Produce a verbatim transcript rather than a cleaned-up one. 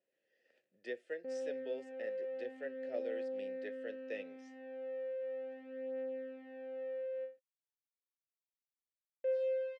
Different symbols and different colors mean different things.